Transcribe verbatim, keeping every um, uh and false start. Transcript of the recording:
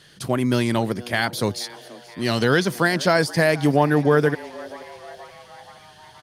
twenty million over the cap. So it's, you know, there is a franchise tag. You wonder where they're going to